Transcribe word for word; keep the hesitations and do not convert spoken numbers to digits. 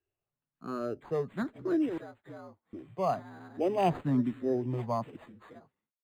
Uh, so there's plenty of stuff going on. But one last thing before we move off the C C.